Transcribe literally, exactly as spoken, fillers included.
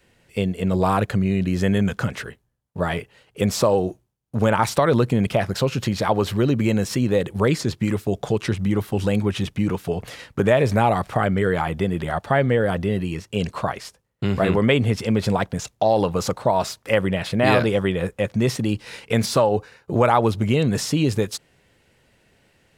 in, in a lot of communities and in the country, right? And so when I started looking into Catholic social teaching, I was really beginning to see that race is beautiful, culture is beautiful, language is beautiful, but that is not our primary identity. Our primary identity is in Christ. Mm-hmm. Right, we're made in his image and likeness, all of us across every nationality, yeah. every ethnicity. And so what I was beginning to see is that